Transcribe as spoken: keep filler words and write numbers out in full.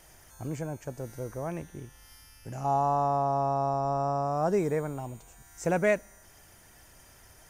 அனுஷ நட்சத்திரத்தில் இருக்கிறவா இன்றைக்கி விடாது இறைவன் நாமத்தை. சில பேர்